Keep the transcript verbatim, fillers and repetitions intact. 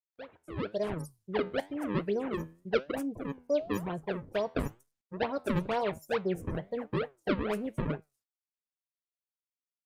विक्रम यद्यपि मुगलों ने विक्रम को सिंहासन सौंपा, वह प्रजा उससे दुर्शासन को अब नहीं था।